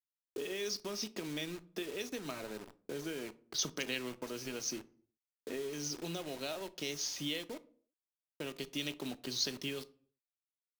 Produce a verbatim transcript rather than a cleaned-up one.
Es básicamente, es de Marvel, es de superhéroe, por decir así. Es un abogado que es ciego, pero que tiene como que sus sentidos